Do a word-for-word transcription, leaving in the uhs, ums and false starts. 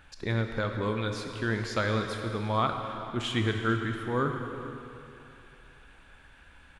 Anna Pavlovna securing silence for the mott, which she had heard before.